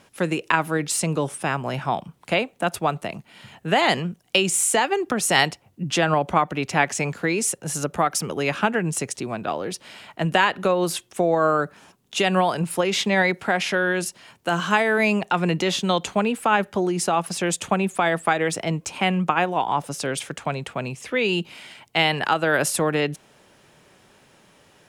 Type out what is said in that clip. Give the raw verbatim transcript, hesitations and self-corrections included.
for the average single family home. Okay, that's one thing. Then a seven percent general property tax increase. This is approximately one hundred sixty-one dollars. And that goes for general inflationary pressures, the hiring of an additional twenty-five police officers, twenty firefighters, and ten bylaw officers for twenty twenty-three, and other assorted